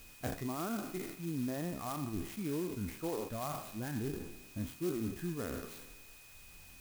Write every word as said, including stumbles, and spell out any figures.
At command, fifteen men armed with shields and short darts landed and stood in two rows.